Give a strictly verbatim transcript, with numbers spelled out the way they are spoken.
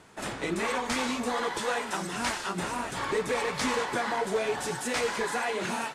And they don't really wanna play. I'm hot, I'm hot. They better get up out my way today, cause I am hot.